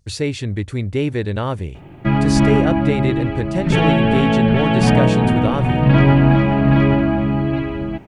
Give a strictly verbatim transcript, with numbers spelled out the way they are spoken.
conversation between David and Avi. To stay updated and potentially engage in more discussions with Avi,